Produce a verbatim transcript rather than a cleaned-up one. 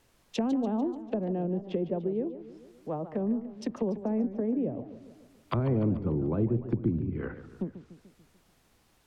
John Wells, better known as J W, welcome to Cool Science Radio. I am delighted to be here.